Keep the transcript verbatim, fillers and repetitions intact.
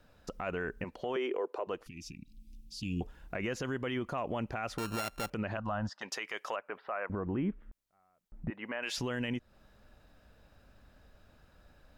either employee or public facing. So I guess everybody who caught one Password wrapped up in the headlines can take a collective sigh of relief. Uh, did you manage to learn anything?